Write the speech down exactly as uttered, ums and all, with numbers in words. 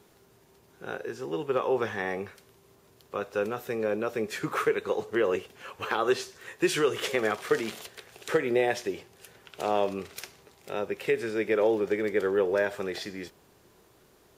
uh, is a little bit of overhang, but uh, nothing uh, nothing too critical, really. Wow, this this really came out pretty pretty nasty. Um, uh, the kids, as they get older, they're going to get a real laugh when they see these